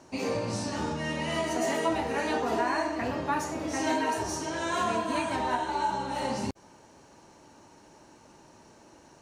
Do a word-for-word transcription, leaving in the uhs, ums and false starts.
Σας εύχομαι χρόνια πολλά, καλό Πάσχα και καλή Ανάσταση.